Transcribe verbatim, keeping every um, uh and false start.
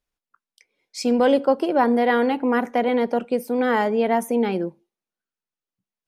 Sinbolikoki bandera honek Marteren etorkizuna adierazi nahi du.